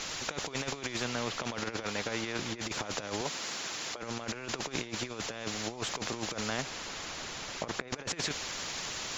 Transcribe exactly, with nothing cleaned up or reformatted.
का कोई ना कोई रीज़न है उसका मर्डर करने का, ये ये दिखाता है वो, पर मर्डर तो कोई एक ही होता है, वो उसको प्रूव करना है। और कई बार ऐसे